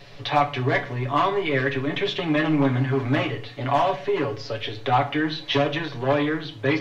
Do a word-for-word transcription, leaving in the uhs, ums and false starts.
talk directly on the air to interesting men and women who've made it in all fields such as doctors, judges, lawyers,